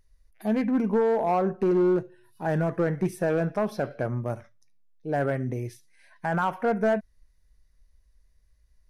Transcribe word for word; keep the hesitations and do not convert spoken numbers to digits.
and it will go all till I know twenty-seventh of September, eleven days, and after that